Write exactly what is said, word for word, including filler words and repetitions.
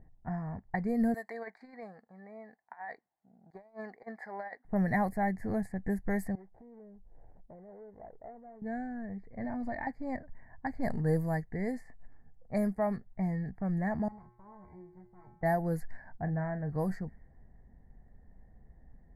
Um, I didn't know that they were cheating, and then I gained intellect from an outside source that this person was cheating, and it was like, oh my gosh, and I was like, I can't, I can't live like this, and from, and from that moment on, it was just like, that was a non-negotiable.